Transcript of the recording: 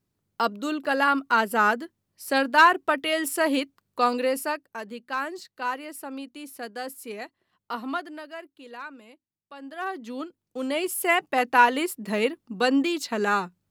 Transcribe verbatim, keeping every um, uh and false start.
अब्दुल कलाम आजाद, सरदार पटेल सहित कांग्रेसक अधिकांश कार्यसमिति सदस्य अहमदनगर किलामे पन्द्रह जून उन्नैस सए पैंतालिस धरि बन्दी छलाह।